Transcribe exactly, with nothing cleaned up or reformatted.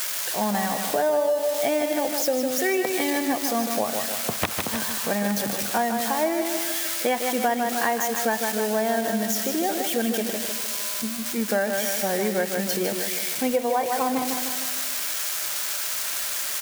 on out twelve, and help zone three, and help zone four. Running around circles. I am tired. Thank you, buddy. I subscribed to the land in this video. If you want to give it a rebirth, sorry, rebirth in this video, want to give a like, comment,